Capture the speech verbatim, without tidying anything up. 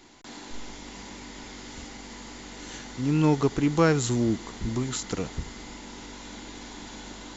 немного прибавь звук быстро